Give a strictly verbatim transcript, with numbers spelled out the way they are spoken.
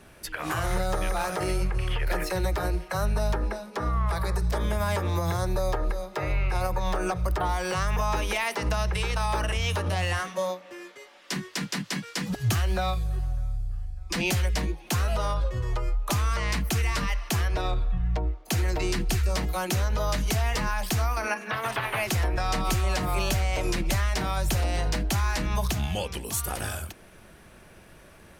Llamando pa' ti, canciones cantando, pa' que tú te me vayas mojando. Claro como en la puerta del Lambo, y ese todito rico este Lambo. Ando, millones pintando, con el fira gastando, con el disquito caneando, y el aso con las navas aquellando. Y los giles envidiándose, pa' el mujer. Módulo Startup.